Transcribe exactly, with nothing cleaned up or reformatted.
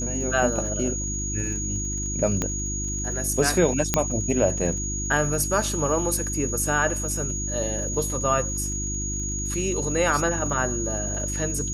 ايوه لا كان لا لا. تحكي له يعني جامده. انا بص في سمعت. اغنيه اسمها تطهير العتاب. انا ما بسمعش مروان موسى كتير، بس انا عارف مثلا آه، بوصلة ضاعت، في اغنية عملها مع الفانز